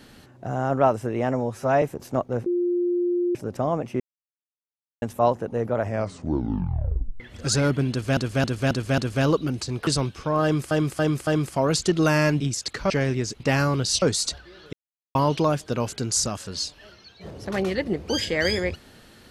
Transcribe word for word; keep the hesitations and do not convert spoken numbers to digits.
Uh, I'd rather see the animals safe. It's not the of the time, it's your fault that they've got a house. As urban de de de de de development increases on prime, fame, fame, fame forested land, East Coast Australia's down a coast, wildlife that often suffers. So when you live in a bush area,